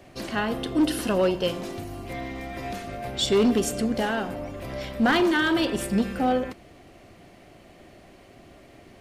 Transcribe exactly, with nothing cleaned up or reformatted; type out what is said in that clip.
und Freude. Schön bist du da. Mein Name ist Nicole